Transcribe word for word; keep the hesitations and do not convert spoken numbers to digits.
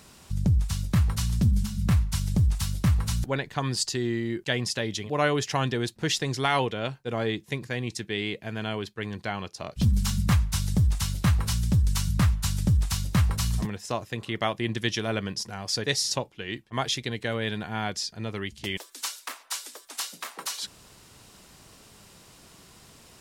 When it comes to gain staging, what I always try and do is push things louder than I think they need to be, and then I always bring them down a touch. I'm going to start thinking about the individual elements now. So this top loop, I'm actually going to go in and add another E Q.